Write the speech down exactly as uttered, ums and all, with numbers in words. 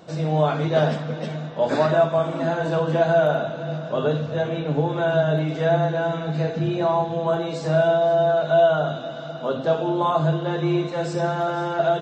واحدة وخلق منها زوجها وبث منهما رجالا كثيرا ونساء واتقوا الله الذي تساءل